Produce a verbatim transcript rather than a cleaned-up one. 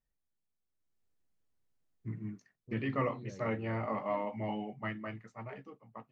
Mhm. Jadi kalau Oh iya iya. misalnya, eee eee, mau main-main ke sana itu tempatnya